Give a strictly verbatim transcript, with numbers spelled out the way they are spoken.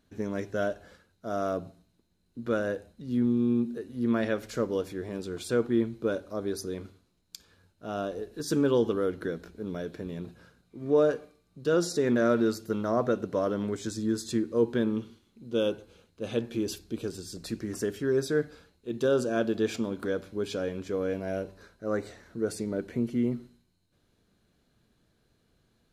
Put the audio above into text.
anything like that. Uh, but you you might have trouble if your hands are soapy, but obviously uh, it's a middle-of-the-road grip, in my opinion. What does stand out is the knob at the bottom, which is used to open the, the headpiece because it's a two-piece safety racer. It does add additional grip, which I enjoy, and I, I like resting my pinky